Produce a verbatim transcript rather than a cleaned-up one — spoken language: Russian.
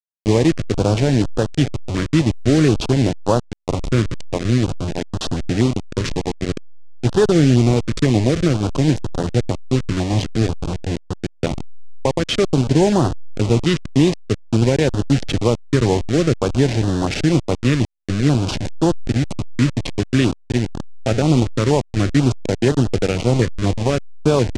говорит о подорожании таких автомобилей более чем на двадцать процентов по сравнению с аналогичным периодом прошлого года. Исследованиями на эту тему можно ознакомиться, пройдя по ссылке на наш блог. По подсчетам Дрома, за десять месяцев с января две тысячи двадцать первого года поддержанные машины поднялись в цене на шестьсот тридцать тысяч рублей. По данным Автору, автомобили с пробегом подорожали на двадцать целых